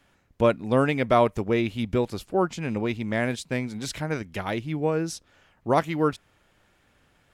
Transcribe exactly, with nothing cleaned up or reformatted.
but learning about the way he built his fortune and the way he managed things and just kind of the guy he was, Rocky Works